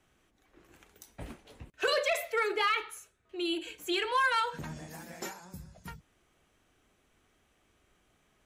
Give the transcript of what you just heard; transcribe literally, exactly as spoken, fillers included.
Who just threw that? Me. See you tomorrow.